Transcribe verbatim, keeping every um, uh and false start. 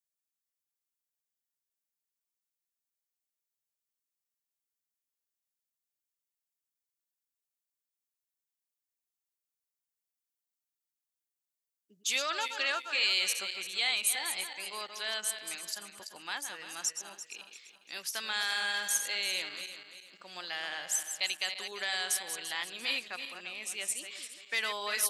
Yo no creo que escogería esa, eh, tengo otras que me gustan un poco más, además como que me gusta más em, como las caricaturas o el anime japonés y así, pero es